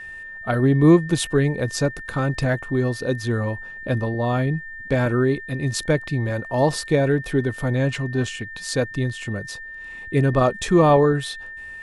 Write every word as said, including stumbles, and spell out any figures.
I removed the spring and set the contact wheels at zero, and the line, battery, and inspecting men all scattered through the financial district to set the instruments. In about two hours,